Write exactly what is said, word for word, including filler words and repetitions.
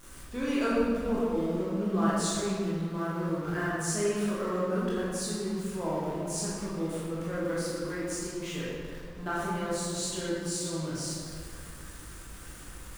Through the open porthole, the moonlight streamed into my room, and, save for a remote and soothing throb inseparable from the progress of the great steamship, nothing else disturbed the stillness.